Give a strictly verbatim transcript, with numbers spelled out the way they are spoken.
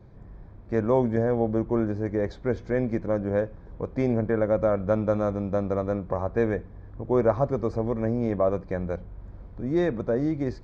कि लोग जो हैं वो बिल्कुल जैसे कि एक्सप्रेस ट्रेन की तरह जो है वो तीन घंटे लगातार दन दना दन दन दना दन पढ़ाते हुए, तो कोई राहत का तसव्वुर नहीं है इबादत के अंदर। तो ये बताइए कि इस